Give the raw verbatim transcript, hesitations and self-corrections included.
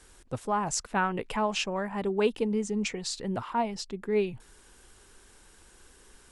The flask found at Calshor had awakened his interest in the highest degree.